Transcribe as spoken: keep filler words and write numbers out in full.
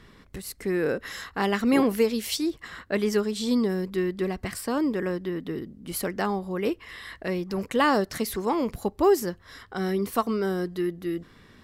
puisque à l'armée, on vérifie les origines de, de la personne, de le, de, de, du soldat enrôlé. Et donc là, très souvent, on propose une forme de... de